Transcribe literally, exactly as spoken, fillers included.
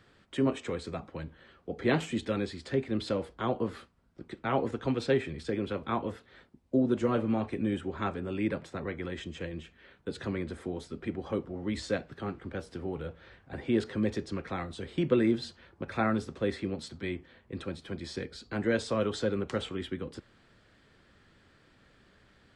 Too much choice at that point. What Piastri's done is he's taken himself out of the, out of the conversation. He's taken himself out of all the driver market news we'll have in the lead up to that regulation change that's coming into force that people hope will reset the current competitive order. And he is committed to McLaren. So he believes McLaren is the place he wants to be in twenty twenty-six. Andreas Seidl said in the press release we got today,